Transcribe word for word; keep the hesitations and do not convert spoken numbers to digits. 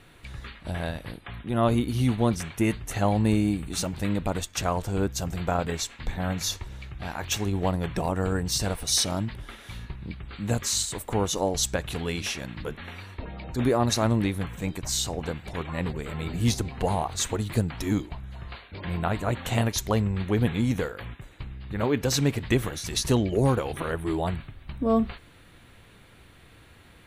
Uh, you know, he, he once did tell me something about his childhood, something about his parents uh, actually wanting a daughter instead of a son. That's, of course, all speculation, but to be honest, I don't even think it's all that important anyway. I mean, he's the boss. What are you gonna do? I mean, I, I can't explain women either. You know, it doesn't make a difference. They still lord over everyone. Well...